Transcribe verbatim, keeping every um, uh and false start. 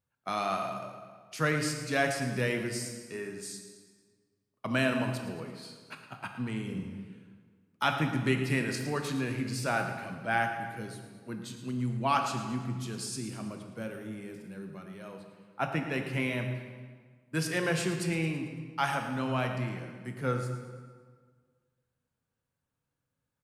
Uh, Trayce Jackson Davis is a man amongst boys. I mean, I think the Big Ten is fortunate he decided to come back because when, when you watch him, you can just see how much better he is than everybody else. I think they can. This M S U team, I have no idea because